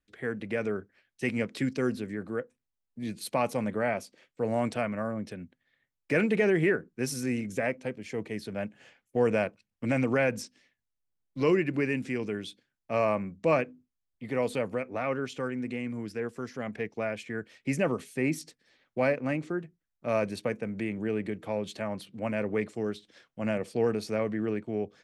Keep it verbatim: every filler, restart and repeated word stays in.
paired together, taking up two thirds of your gra- spots on the grass for a long time in Arlington. Get them together here. This is the exact type of showcase event for that. And then the Reds, loaded with infielders, um, but you could also have Rhett Lauder starting the game, who was their first round pick last year. He's never faced Wyatt Langford, uh, despite them being really good college talents, one out of Wake Forest, one out of Florida. So that would be really cool.